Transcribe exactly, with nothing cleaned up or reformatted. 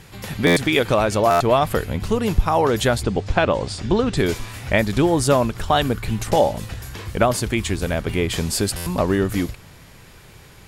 This vehicle has a lot to offer, including power-adjustable pedals, Bluetooth, and dual-zone climate control. It also features a navigation system, a rear-view